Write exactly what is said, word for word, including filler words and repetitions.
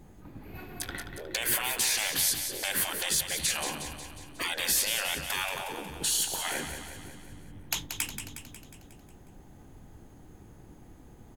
Different shapes dey for dis picture. I dey see rectangle, square,